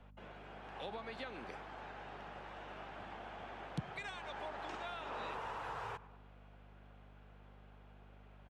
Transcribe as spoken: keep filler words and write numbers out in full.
Aubameyang. Gran oportunidad.